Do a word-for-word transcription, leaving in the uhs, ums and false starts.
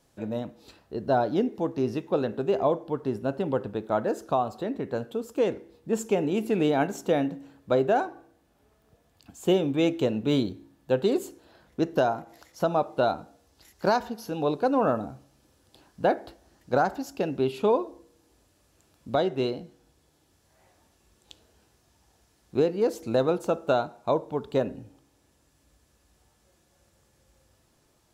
The input is equivalent to the output is nothing but to be called as constant returns to scale. This can easily understand by the same way can be, that is with the some of the graphics ಮೂಲಕ ನೋಡೋಣ. That graphics can be shown by the various levels of the output can.